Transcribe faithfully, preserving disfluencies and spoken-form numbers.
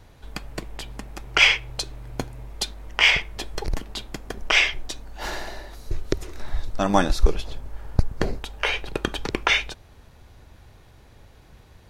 Нормальная скорость.